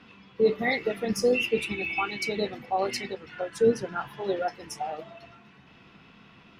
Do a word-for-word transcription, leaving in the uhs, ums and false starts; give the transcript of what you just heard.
The apparent differences between the quantitative and qualitative approaches are not fully reconciled.